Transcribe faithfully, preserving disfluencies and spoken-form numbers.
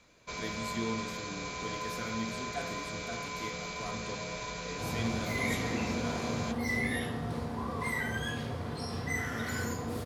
previsioni su quelli che saranno i risultati, risultati che a quanto eh, sembrano